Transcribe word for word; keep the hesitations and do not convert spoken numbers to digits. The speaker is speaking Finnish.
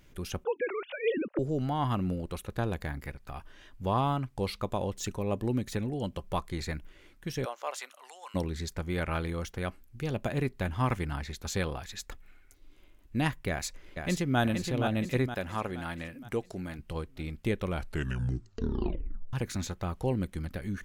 tuossa puhu maahanmuutosta tälläkään kertaa, vaan koskapa otsikolla Blumiksen luontopakisen, kyse on varsin luonnollisista vierailijoista ja vieläpä erittäin harvinaisista sellaisista. Nähkääs, ensimmäinen, ensimmäinen sellainen ensimmäinen, erittäin harvinainen dokumentoitiin tietolähteeni mukaan kahdeksansataakolmekymmentäyksi